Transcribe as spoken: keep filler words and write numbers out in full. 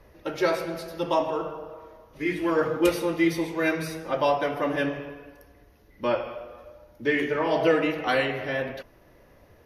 adjustments to the bumper. These were Whistling Diesel's rims. I bought them from him, but they, they're all dirty. I had